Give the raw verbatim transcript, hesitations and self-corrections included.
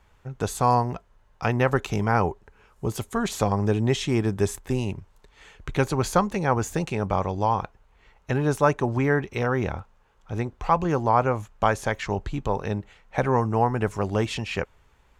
The song I Never Came Out was the first song that initiated this theme, because it was something I was thinking about a lot, and it is like a weird area. I think probably a lot of bisexual people in heteronormative relationships